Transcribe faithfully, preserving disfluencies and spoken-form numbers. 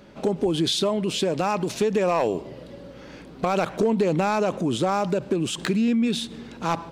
Composição do Senado Federal para condenar a acusada pelos crimes